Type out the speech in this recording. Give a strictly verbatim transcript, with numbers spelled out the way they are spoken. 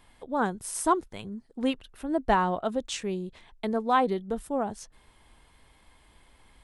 Once something leaped from the bough of a tree and alighted before us.